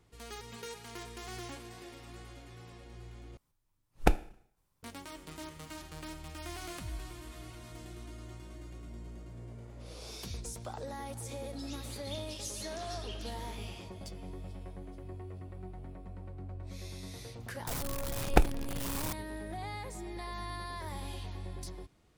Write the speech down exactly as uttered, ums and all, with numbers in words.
Spotlights hit my face so bright. Crowds away in the endless night.